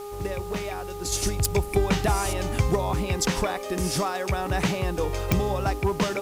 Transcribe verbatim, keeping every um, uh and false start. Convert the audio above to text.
Their way out of the streets before dying. Raw hands cracked and dry around a handle. More like Roberto